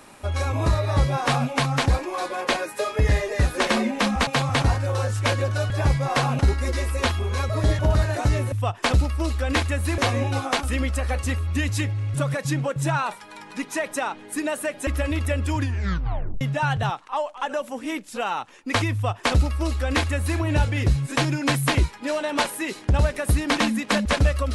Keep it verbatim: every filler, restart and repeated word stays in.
Nakufuka nitazimu Zimi takatifu D-Chief toka chimbo tough Dictator sina sekta itanita nduri Dada au Adolf Hitler Nikifa nakufuka nitazimu inabii Sujudu nisi nione masi naweka simlizi tetemeko